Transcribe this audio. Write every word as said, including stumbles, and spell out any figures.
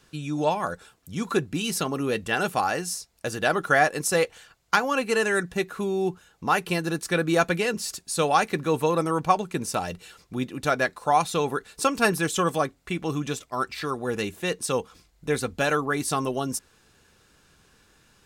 you are. You could be someone who identifies as a Democrat and say, I want to get in there and pick who my candidate's going to be up against, so I could go vote on the Republican side. We, we talk that crossover. Sometimes there's sort of like people who just aren't sure where they fit, so there's a better race on the ones.